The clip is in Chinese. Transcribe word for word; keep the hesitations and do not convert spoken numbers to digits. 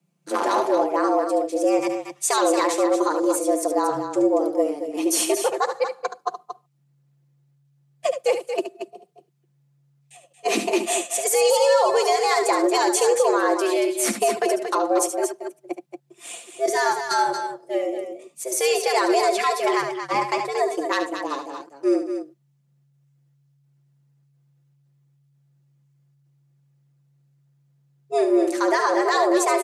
就找我，然后我就直接笑了一下，说不好意思，就走到中国的柜员里面去了。对对。所以因为我会觉得那样讲比较清楚嘛，就是所以我就跑过去了。就像呃，对对，所以这两边的差距还还还真的挺大挺大的，嗯嗯。嗯嗯，好的好的，那我们下次